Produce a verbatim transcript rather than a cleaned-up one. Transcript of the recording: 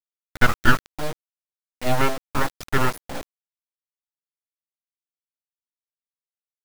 even